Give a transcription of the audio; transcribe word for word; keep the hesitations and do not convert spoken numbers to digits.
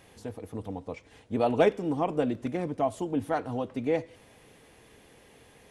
في ألفين وتمنتاشر. يبقى لغايه النهارده الاتجاه بتاع السوق بالفعل هو اتجاه